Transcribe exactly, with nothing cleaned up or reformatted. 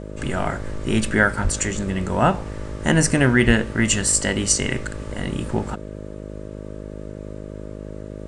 B R. The H B R concentration is going to go up, and it's going to reach a, reach a steady state and equal concentration.